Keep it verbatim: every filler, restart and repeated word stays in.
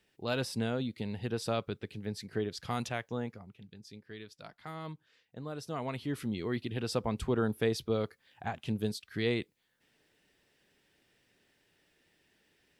let us know. You can hit us up at the Convincing Creatives contact link on convincing creatives dot com and let us know. I want to hear from you. Or you could hit us up on Twitter and Facebook at Convinced Create.